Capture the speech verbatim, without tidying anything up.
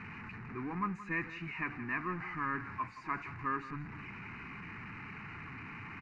The woman said she had never heard of such a person.